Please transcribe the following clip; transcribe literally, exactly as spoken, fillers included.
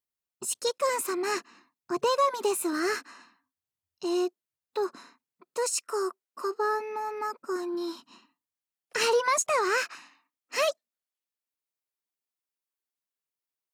指揮官様、お手紙ですわ。えー、っと、確か、カバンの中に。ありましたわ。はい。